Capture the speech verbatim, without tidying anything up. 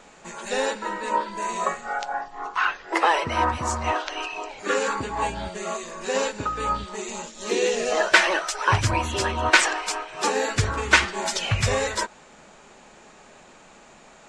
My name is Nelly. I really like